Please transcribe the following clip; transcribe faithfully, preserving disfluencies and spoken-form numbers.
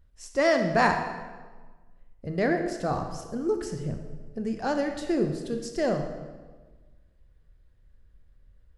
"Stand back!" And Eric stops and looks at him, and the other two stood still.